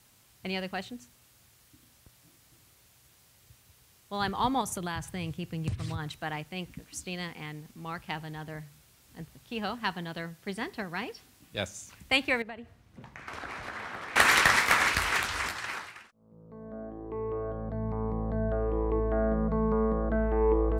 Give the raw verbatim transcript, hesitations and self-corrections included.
Any other questions? Well, I'm almost the last thing keeping you from lunch, but I think Christina and Mark have another, and Kehoe have another presenter, right? Yes. Thank you, everybody.